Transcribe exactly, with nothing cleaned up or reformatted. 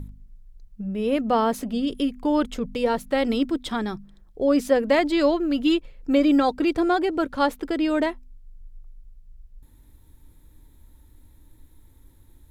में बास गी इक होर छुट्टी आस्तै नेईं पुच्छा नां। होई सकदा ऐ जे ओह् मिगी मेरी नौकरी थमां गै बर्खास्त करी ओड़ै।